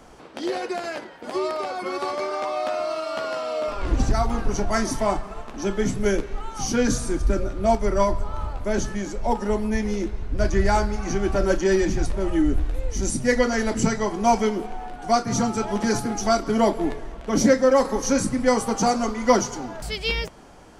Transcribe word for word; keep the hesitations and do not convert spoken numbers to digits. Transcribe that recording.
Jeden! Witamy do góry! Chciałbym, proszę Państwa, żebyśmy wszyscy w ten nowy rok weszli z ogromnymi nadziejami i żeby te nadzieje się spełniły. Wszystkiego najlepszego w nowym dwa tysiące dwudziestym czwartym roku. Do siego roku wszystkim białostoczanom i gościom.